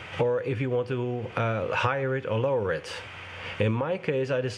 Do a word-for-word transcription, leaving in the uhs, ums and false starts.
or if you want to uh, higher it or lower it. In my case, I decided